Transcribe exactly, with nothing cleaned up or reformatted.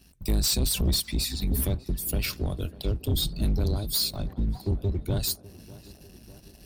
The ancestral species infected freshwater turtles and the life cycle included gas